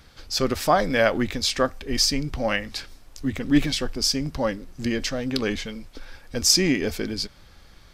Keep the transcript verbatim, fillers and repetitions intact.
So to find that, we construct a scene point. We can reconstruct a scene point via triangulation and see if it is